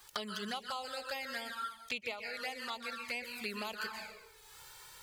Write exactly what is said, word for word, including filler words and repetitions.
अंजुना पावलो काय ना तिट्या वयल्यान मागीर तें फ्ली मार्केट.